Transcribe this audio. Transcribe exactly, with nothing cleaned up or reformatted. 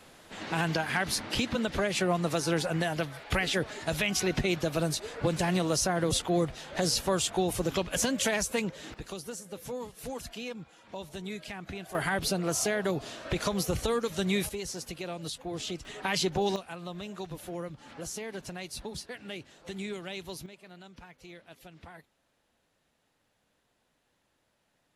And uh, Harps keeping the pressure on the visitors, and the, the pressure eventually paid dividends when Daniel Lizardo scored his first goal for the club. It's interesting because this is the four, fourth game of the new campaign for Harps, and Lizardo becomes the third of the new faces to get on the score sheet. Ajibola and Lomingo before him. Lizardo tonight, so certainly the new arrivals making an impact here at Finn Park.